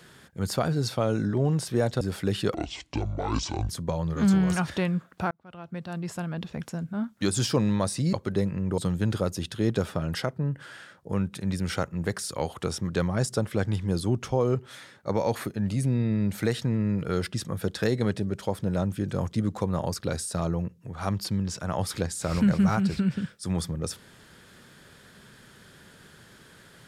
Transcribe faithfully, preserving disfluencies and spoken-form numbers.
Im Zweifelsfall lohnenswerter, diese Fläche aus der Mais anzubauen oder mhm, sowas. Auf den paar Quadratmetern, die es dann im Endeffekt sind, ne? Ja, es ist schon massiv. Auch bedenken, dort so ein Windrad sich dreht, da fallen Schatten und in diesem Schatten wächst auch das, der Mais dann vielleicht nicht mehr so toll. Aber auch in diesen Flächen äh, schließt man Verträge mit den betroffenen Landwirten. Auch die bekommen eine Ausgleichszahlung, haben zumindest eine Ausgleichszahlung erwartet. So muss man das